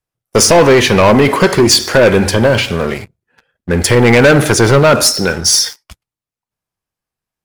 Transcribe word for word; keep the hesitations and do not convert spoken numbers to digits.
The Salvation Army quickly spread internationally, maintaining an emphasis on abstinence.